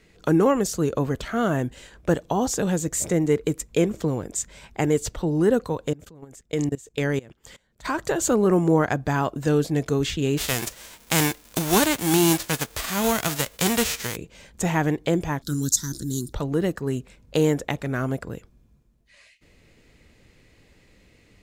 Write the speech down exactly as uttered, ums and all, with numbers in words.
enormously over time, but also has extended its influence and its political influence in this area. Talk to us a little more about those negotiations and what it means for the power of the industry to have an impact on what's happening politically and economically.